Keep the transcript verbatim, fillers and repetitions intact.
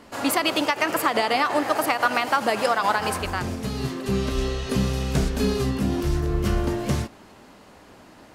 bisa ditingkatkan kesadarannya untuk kesehatan mental bagi orang-orang di sekitar.